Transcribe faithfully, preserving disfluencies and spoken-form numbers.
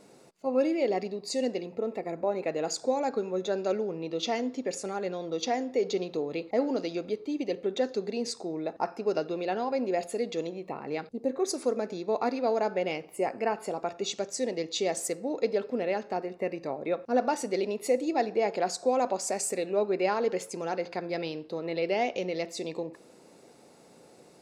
Favorire la riduzione dell'impronta carbonica della scuola coinvolgendo alunni, docenti, personale non docente e genitori è uno degli obiettivi del progetto Green School, attivo dal duemilanove in diverse regioni d'Italia. Il percorso formativo arriva ora a Venezia grazie alla partecipazione del C S V e di alcune realtà del territorio. Alla base dell'iniziativa l'idea che la scuola possa essere il luogo ideale per stimolare il cambiamento nelle idee e nelle azioni concrete.